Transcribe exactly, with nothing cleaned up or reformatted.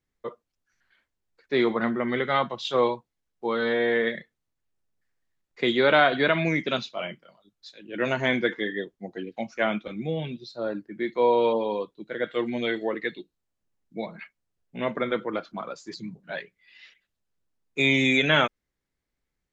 Te digo, por ejemplo, a mí lo que me pasó fue que yo era, yo era muy transparente, ¿vale? O sea, yo era una gente que, que como que yo confiaba en todo el mundo, ¿sabes? El típico, tú crees que todo el mundo es igual que tú. Bueno, uno aprende por las malas, dicen por ahí. Y nada,